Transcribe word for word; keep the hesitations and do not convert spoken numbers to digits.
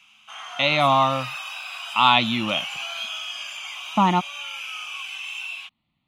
A R I U S. Final.